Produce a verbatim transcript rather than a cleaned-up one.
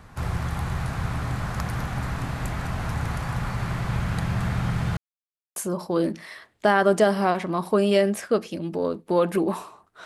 自婚，大家都叫他什么婚姻测评博博主。